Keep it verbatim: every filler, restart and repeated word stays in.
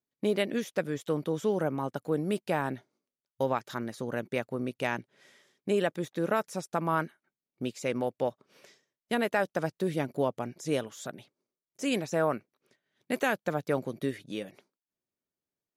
Niiden ystävyys tuntuu suuremmalta kuin mikään, ovathan ne suurempia kuin mikään. Niillä pystyy ratsastamaan, miksei mopo, ja ne täyttävät tyhjän kuopan sielussani. Siinä se on. Ne täyttävät jonkun tyhjiön.